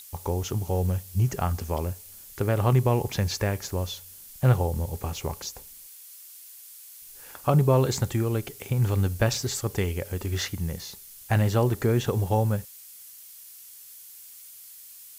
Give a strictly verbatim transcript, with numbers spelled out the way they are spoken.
maar koos om Rome niet aan te vallen, terwijl Hannibal op zijn sterkst was en Rome op haar zwakst. Hannibal is natuurlijk een van de beste strategen uit de geschiedenis en hij zal de keuze om Rome